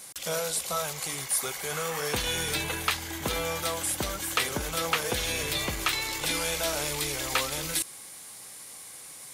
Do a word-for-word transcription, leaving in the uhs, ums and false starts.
As time keeps slipping away, girl, don't start feeling away. You and I, we are one in the